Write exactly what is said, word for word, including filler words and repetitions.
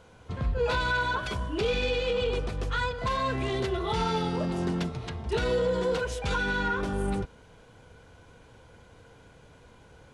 Mach nie ein Morgenrot, du sprachst